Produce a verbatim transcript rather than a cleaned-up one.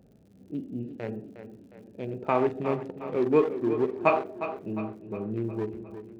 It is an encouragement, a work to work hard in the new world.